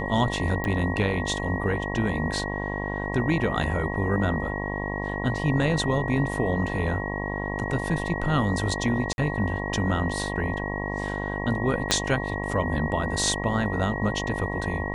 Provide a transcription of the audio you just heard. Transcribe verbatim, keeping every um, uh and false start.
Archie had been engaged on great doings, the reader, I hope, will remember, and he may as well be informed here that the fifty pounds was duly taken to Mount Street, and were extracted from him by the spy without much difficulty.